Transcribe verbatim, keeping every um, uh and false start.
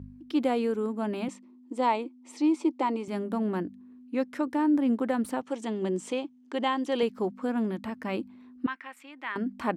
किदायुरु गणेश, जाय श्री चित्तानीजों दंमोन, यक्षगान रिंगुदामसाफोरजों मोनसे गोदान जोलैखौ फोरोंनो थाखाय माखासे दान थादों।